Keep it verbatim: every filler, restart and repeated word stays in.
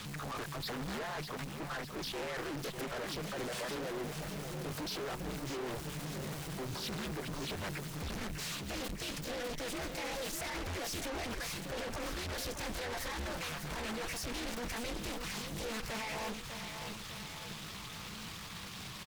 como responsabilidad, como más P C R y de preparación para la carrera de lo que se va a poder un segundo funcionario. Los notas están clasificados, pero como ellos están trabajando para lo que se viene justamente para